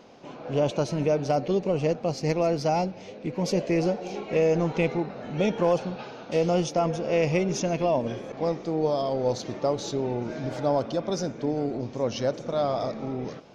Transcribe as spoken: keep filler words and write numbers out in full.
Já está sendo viabilizado todo o projeto para ser regularizado e, com certeza, é, num tempo bem próximo, é, nós estamos é, reiniciando aquela obra. Quanto ao hospital, o senhor, no final aqui, apresentou um projeto para o